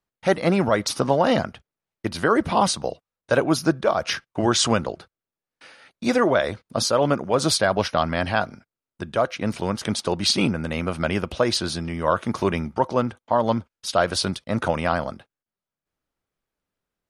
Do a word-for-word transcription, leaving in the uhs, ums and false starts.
had any rights to the land. It's very possible that it was the Dutch who were swindled. Either way, a settlement was established on Manhattan. The Dutch influence can still be seen in the name of many of the places in New York, including Brooklyn, Harlem, Stuyvesant, and Coney Island.